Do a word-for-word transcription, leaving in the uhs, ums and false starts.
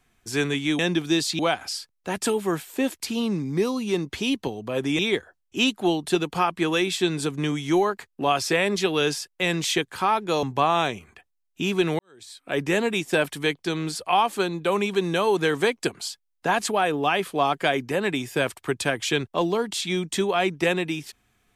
in the U S end of this U S That's over fifteen million people by the year, equal to the populations of New York, Los Angeles, and Chicago combined. Even worse, identity theft victims often don't even know they're victims. That's why LifeLock Identity Theft Protection alerts you to identity theft.